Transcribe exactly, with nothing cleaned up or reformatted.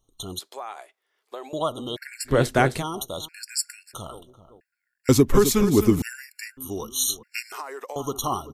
Terms apply. Learn more at the express dot com slash business card. As a person with a voice, hired all the time.